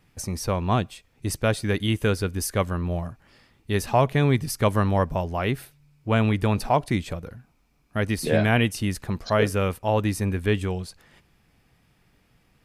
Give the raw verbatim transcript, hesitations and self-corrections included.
so much, especially the ethos of discover more, is how can we discover more about life when we don't talk to each other, right? This yeah. humanity is comprised of all these individuals